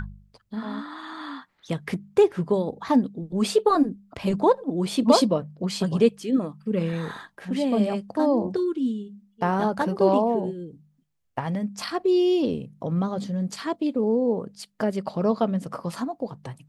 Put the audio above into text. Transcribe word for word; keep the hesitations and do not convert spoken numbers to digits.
어, 야, 그때 그거 한 오십 원, 백 원? 오십 원? 오십 원, 막 오십 원. 이랬지. 응. 그래, 그래, 오십 원이었고, 깐돌이. 나 나 깐돌이 그거, 그, 나는 차비, 엄마가 주는 차비로 집까지 걸어가면서 그거 사 먹고 갔다니까.